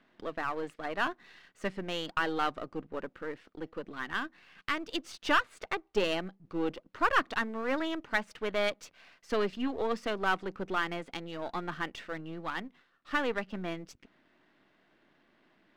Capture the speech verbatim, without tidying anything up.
of hours later. So for me, I love a good waterproof liquid liner, and it's just a damn good product. I'm really impressed with it. So if you also love liquid liners and you're on the hunt for a new one, highly recommend